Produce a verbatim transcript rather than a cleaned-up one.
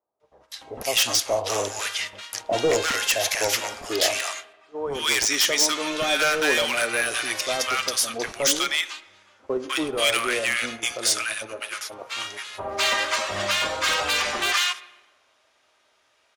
És azt mondta, hogy a dolgokság fog ilyen. Jó érzés visszagondolni rá, de jól emelve nekünk változtatni mostani, hogy újra egy olyan indítva legyen, hogy a